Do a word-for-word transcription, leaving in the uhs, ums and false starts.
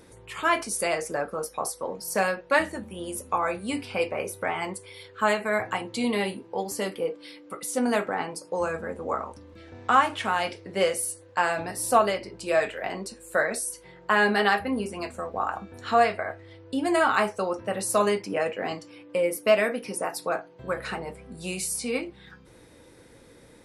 try to stay as local as possible. So both of these are U K based brands. However, I do know you also get similar brands all over the world. I tried this um, solid deodorant first, um, and I've been using it for a while. However, even though I thought that a solid deodorant is better because that's what we're kind of used to,